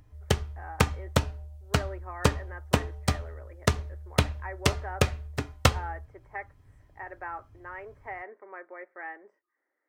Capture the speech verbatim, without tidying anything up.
uh, is really hard, and that's why this trailer really hit me this morning. I woke up uh, to texts at about nine ten from my boyfriend,